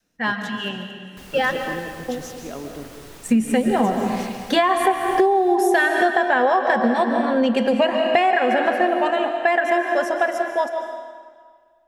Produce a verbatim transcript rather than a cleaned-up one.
También. ¿Qué haces tú? Sí, señor. ¿Qué haces tú usando tapabocas? No, no, ni que tú fueras perro. Eso no se lo ponen los perros. Eso, eso parece un post.